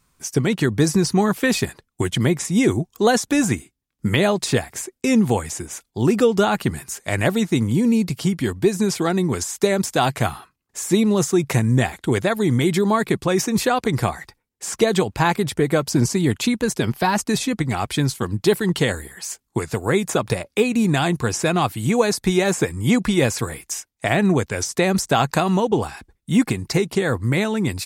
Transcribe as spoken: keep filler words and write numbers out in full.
is to make your business more efficient, which makes you less busy. Mail checks, invoices, legal documents, and everything you need to keep your business running with Stamps dot com. Seamlessly connect with every major marketplace and shopping cart. Schedule package pickups and see your cheapest and fastest shipping options from different carriers, with rates up to eighty-nine percent off U S P S and U P S rates. And with the Stamps dot com mobile app, you can take care of mailing and